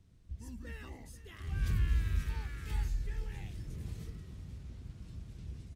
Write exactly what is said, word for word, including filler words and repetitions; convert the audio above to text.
Still stand!